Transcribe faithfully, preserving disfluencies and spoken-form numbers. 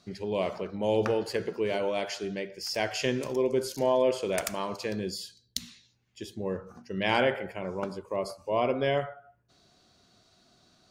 to look. Like mobile, typically I will actually make the section a little bit smaller so that mountain is just more dramatic and kind of runs across the bottom there.